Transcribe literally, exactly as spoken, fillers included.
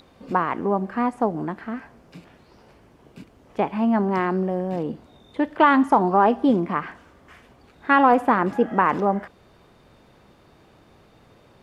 บาทรวมค่าส่งนะคะจัดให้งามๆเลยชุดกลางสองร้อยกิ่งค่ะห้าร้อยสามสิบบาทรวม